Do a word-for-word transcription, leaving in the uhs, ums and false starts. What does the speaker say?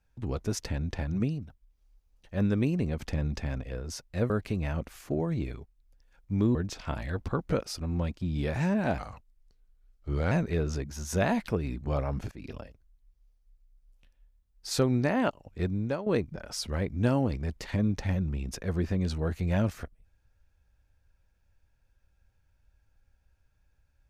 What does ten ten mean? And the meaning of ten ten is ever working out for you, move towards higher purpose. And I'm like, yeah, that is exactly what I'm feeling. So now, in knowing this, right, knowing that ten ten means everything is working out for me,